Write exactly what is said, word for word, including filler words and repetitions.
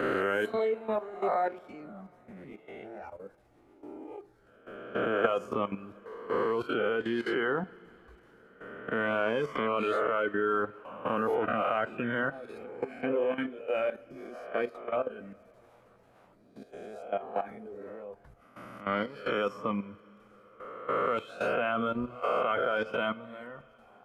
Got some oral strategies here. Alright, so you want to describe your wonderful concoction here? Kind of wanting that spice rub and bind the grill. Alright, so you got some fresh salmon, sockeye salmon there.